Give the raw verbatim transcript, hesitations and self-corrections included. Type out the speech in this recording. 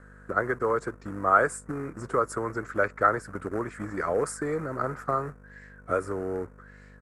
angedeutet, die meisten Situationen sind vielleicht gar nicht so bedrohlich, wie sie aussehen am Anfang. Also